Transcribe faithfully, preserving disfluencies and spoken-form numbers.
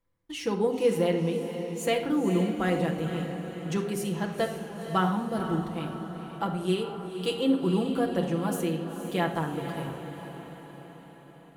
شعبوں کے ذیل میں سینکڑوں علوم پائے جاتے ہیں جو کسی حد تک باہم مربوط ہیں اب یہ کہ ان علوم کا ترجمہ سے کیا تعلق ہے؟